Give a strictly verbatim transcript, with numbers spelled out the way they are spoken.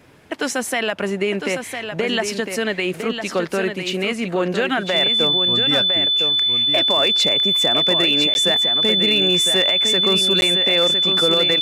Alberto Sassella, presidente, Sassella, presidente dell'Associazione dei Frutticoltori Ticinesi. Buongiorno Alberto. Buongiorno Alberto. E poi c'è Tiziano Pedrinix, Pedrinis, ex consulente orticolo del